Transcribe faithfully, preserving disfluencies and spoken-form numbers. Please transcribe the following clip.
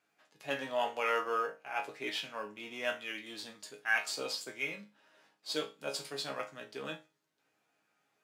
depending on whatever application or medium you're using to access the game. So that's the first thing I recommend doing.